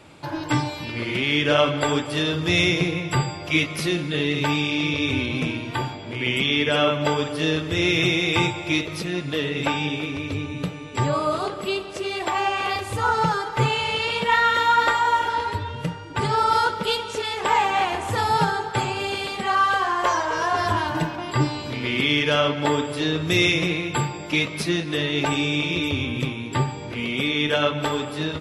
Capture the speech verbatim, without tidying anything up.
मेरा मुझ में किछ नहीं, मेरा मुझ में किछ नहीं। जो किछ है सो तेरा, जो किछ है सो तेरा। मेरा मुझ में किछ नहीं, मेरा मुझ